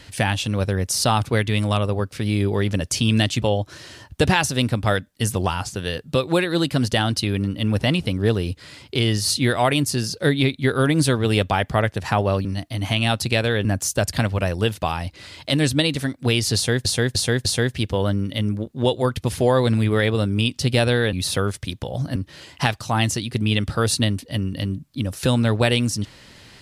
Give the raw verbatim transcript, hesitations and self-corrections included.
fashion, whether it's software doing a lot of the work for you or even a team that you pull. The passive income part is the last of it. But what it really comes down to, and, and with anything really, is your audiences or your, your earnings are really a byproduct of how well you and hang out together, and that's that's kind of what I live by. And there's many different ways to serve serve serve serve people, and and what worked before when we were able to meet together and you serve people and have clients that you could meet in person and and and you know film their weddings and